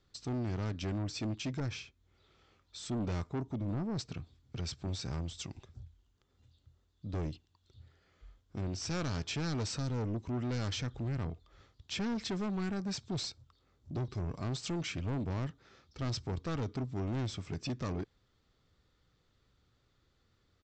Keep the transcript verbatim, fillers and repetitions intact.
Stone era genul sinucigaș. Sunt de acord cu dumneavoastră, răspunse Armstrong. doi. În seara aceea lăsară lucrurile așa cum erau. Ce altceva mai era de spus? Doctorul Armstrong și Lombard transportară trupul neînsuflețit al lui